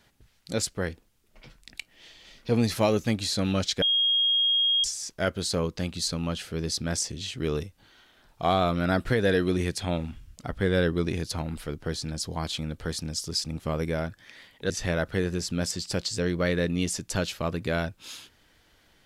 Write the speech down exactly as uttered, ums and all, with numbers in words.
Let's pray. Heavenly Father, thank you so much, God. This episode, thank you so much for this message, really. Um, and I pray that it really hits home. I pray that it really hits home for the person that's watching and the person that's listening, Father God. In its head, I pray that this message touches everybody that needs to touch, Father God.